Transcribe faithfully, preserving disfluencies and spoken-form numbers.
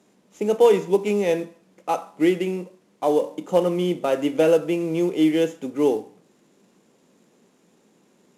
Singapore is working and upgrading our economy by developing new areas to grow.